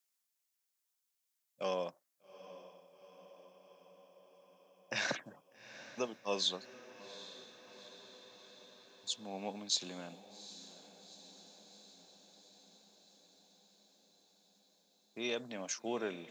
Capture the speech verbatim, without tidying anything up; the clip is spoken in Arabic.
آه. كده بتهزر. اسمه مؤمن سليمان. في يا ابني مشهور ال